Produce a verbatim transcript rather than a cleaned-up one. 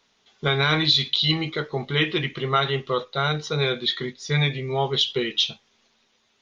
L'analisi chimica completa è di primaria importanza nella descrizione di nuove specie.